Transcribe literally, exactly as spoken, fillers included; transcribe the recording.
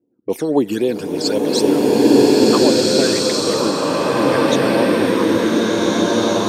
Before we get into this episode, I want to thank everyone who has commented